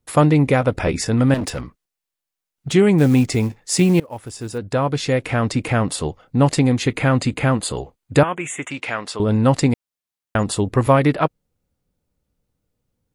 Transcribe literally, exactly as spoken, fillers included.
funding gather pace and momentum. During the meeting, senior officers at Derbyshire County Council, Nottinghamshire County Council, Derby City Council and Nottingham Council provided up